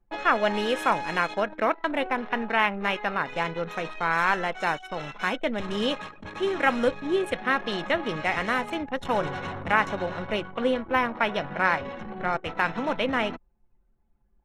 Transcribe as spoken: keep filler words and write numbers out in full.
ค่ะวันนี้ส่องอนาคตรถอเมริกันพันแรงในตลาดยานยนต์ไฟฟ้าและจะส่งท้ายกันวันนี้ที่รำลึกยี่สิบห้าปีเจ้าหญิงไดอาน่าสิ้นพระชนม์ราชวงศ์อังกฤษเปลี่ยนแปลงไปอย่างไรรอติดตามทั้งหมดได้ใน